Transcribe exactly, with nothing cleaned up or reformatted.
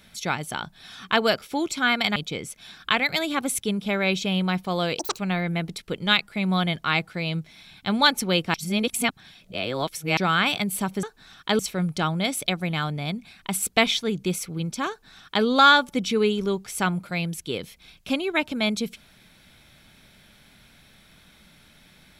moisturizer. I work full-time and ages. I don't really have a skincare regime I follow when I remember to put night cream on and eye cream. And once a week I just get dry and suffers I lose from dullness every now and then, especially this winter. I love the dewy look some creams give. Can you recommend if